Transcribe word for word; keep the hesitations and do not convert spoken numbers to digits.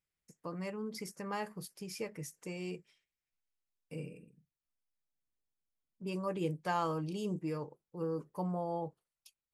poner un sistema de justicia que esté eh, bien orientado, limpio, uh, como